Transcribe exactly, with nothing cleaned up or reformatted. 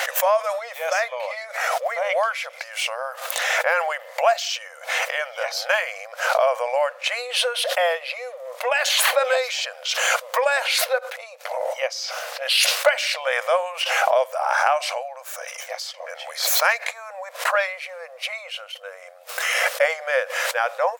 Father, we yes, thank Lord. you, we thank worship you, sir, and we bless you in the yes. name of the Lord Jesus as you bless the nations, bless the people, yes, especially those of the household of faith. Yes, Lord and Jesus. We thank you and we praise you in Jesus' name. Amen. Now, don't